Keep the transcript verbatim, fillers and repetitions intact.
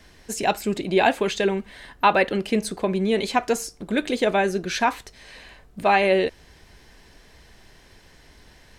Das ist die absolute Idealvorstellung, Arbeit und Kind zu kombinieren. Ich habe das glücklicherweise geschafft, weil